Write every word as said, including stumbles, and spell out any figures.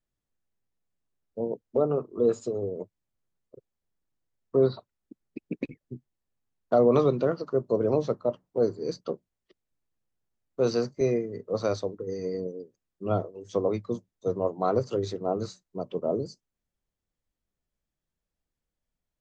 O, bueno, este, pues algunas ventajas que podríamos sacar pues de esto, pues es que, o sea, sobre na- zoológicos pues normales, tradicionales, naturales,